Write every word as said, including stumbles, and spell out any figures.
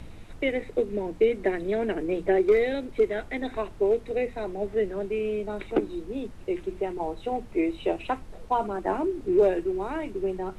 risque augmenter d'année en année. D'ailleurs, c'est dans un rapport tout récemment venant des Nations Unies qui fait mention que sur chaque trois madames, worldwide, il y a